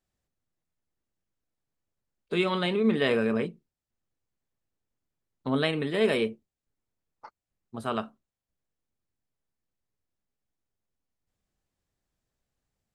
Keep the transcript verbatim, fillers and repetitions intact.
तो ये ऑनलाइन भी मिल जाएगा क्या भाई? ऑनलाइन मिल जाएगा ये मसाला?